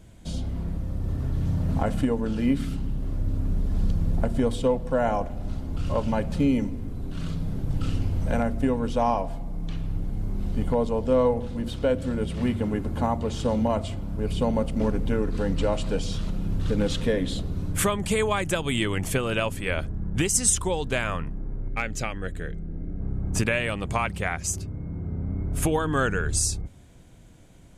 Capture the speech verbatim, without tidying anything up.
I feel relief. I feel so proud of my team, and I feel resolve, because although we've sped through this week and we've accomplished so much, we have so much more to do to bring justice in this case. From K Y W in Philadelphia, this is Scroll Down. I'm Tom Rickert. Today on the podcast, four murders.